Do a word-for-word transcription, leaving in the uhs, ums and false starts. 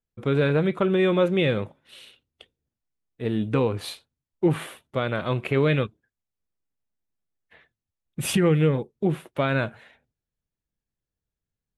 Pues ¿sabes a mí cuál me dio más miedo? El dos. Uf, pana, aunque bueno, sí o no, uf, pana.